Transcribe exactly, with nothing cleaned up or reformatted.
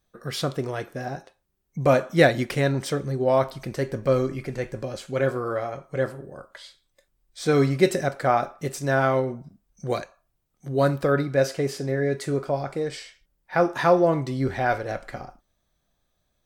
or something like that. But yeah, you can certainly walk. You can take the boat. You can take the bus. Whatever, uh, whatever works. So you get to Epcot. It's now what, one thirty best case scenario, two o'clock ish. How how long do you have at Epcot?